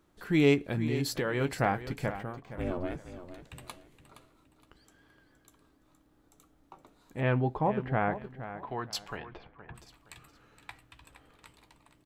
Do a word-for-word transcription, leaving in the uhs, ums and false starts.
Create a new stereo track to capture audio. And we'll call the track Chords Print.